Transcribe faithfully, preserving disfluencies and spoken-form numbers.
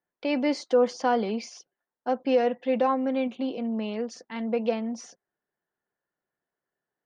Tabes dorsalis appear predominantly in males and begins